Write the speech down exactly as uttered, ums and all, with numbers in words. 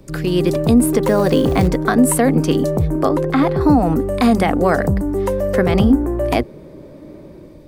created instability and uncertainty, both at home and at work. For many, it